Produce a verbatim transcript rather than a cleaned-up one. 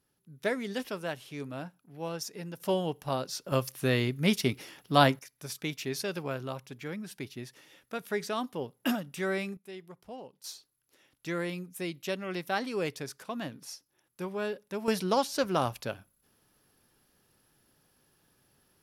very little of that humour was in the formal parts of the meeting, like the speeches. So there was laughter during the speeches. But for example, during the reports, during the general evaluator's comments, there were there was lots of laughter.